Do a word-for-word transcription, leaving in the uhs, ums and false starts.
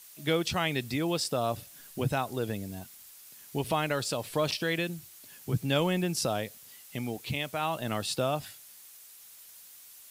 go trying to deal with stuff without living in that. We'll find ourselves frustrated with no end in sight, and we'll camp out in our stuff